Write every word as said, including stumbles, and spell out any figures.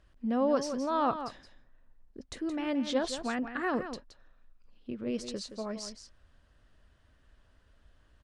No, it's locked. The two men just went out. He raised his voice.